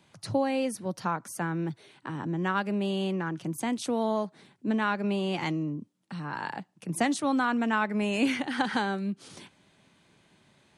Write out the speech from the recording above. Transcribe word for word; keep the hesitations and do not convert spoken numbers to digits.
toys. We'll talk some uh, monogamy, non-consensual monogamy, and uh, consensual non-monogamy. um,